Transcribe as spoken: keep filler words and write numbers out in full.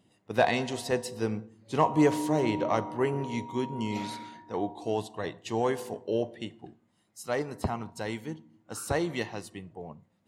But the angel said to them, "Do not be afraid. I bring you good news that will cause great joy for all people. Today in the town of David, a Saviour has been born.